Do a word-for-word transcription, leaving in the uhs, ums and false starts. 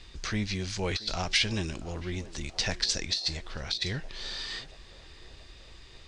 preview voice option, and it will read the text that you see across here.